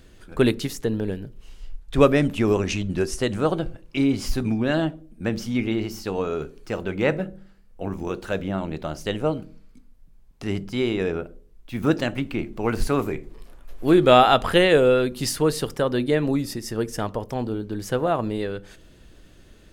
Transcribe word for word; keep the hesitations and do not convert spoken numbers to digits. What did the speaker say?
collectif Stenmeulen. Toi-même, tu es origine de Stedvoorde, et ce moulin, même s'il est sur euh, terre de Geb, on le voit très bien en étant à Stedvoorde, euh, tu veux t'impliquer pour le sauver. Oui, bah après, euh, qu'il soit sur terre de Geb, oui, c'est, c'est vrai que c'est important de, de le savoir, mais... Euh,